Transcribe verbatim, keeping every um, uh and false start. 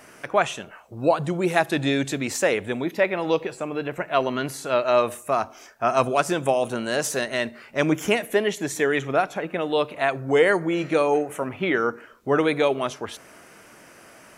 A question, what do we have to do to be saved? And we've taken a look at some of the different elements of, uh, of what's involved in this, and, and, and we can't finish this series without taking a look at where we go from here. Where do we go once we're saved?